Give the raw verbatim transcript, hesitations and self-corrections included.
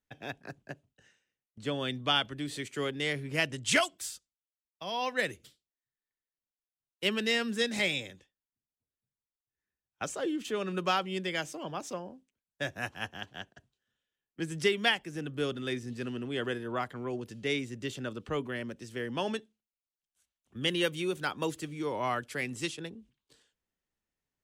Joined by producer extraordinaire who had the jokes already. M and M's in hand. I saw you showing him the Bobby. You didn't think I saw him. I saw him. Mister J Mack is in the building, ladies and gentlemen, and we are ready to rock and roll with today's edition of the program at this very moment. Many of you, if not most of you, are transitioning